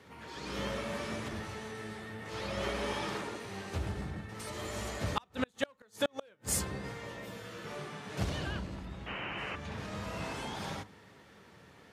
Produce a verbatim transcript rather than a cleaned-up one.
Optimus Joker still lives.